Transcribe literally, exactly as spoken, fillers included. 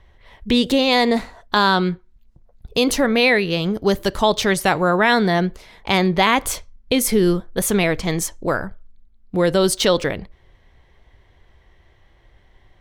began um, intermarrying with the cultures that were around them, and that is who the Samaritans were, were those children.